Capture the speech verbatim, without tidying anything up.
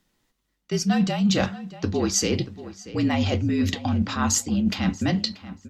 "There's no danger," the boy said, when they had moved on past the encampment.